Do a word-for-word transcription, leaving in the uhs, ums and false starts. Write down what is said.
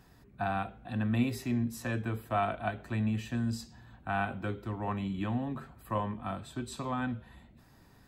uh, an amazing set of uh, uh, clinicians, uh, Doctor Ronnie Young from uh, Switzerland.